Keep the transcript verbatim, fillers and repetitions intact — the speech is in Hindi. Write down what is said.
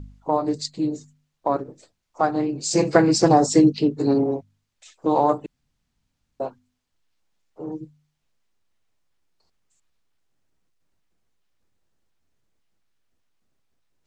कॉलेज की और फाइनेंशियल कंडीशन ऐसे ही ठीक नहीं है, तो और तो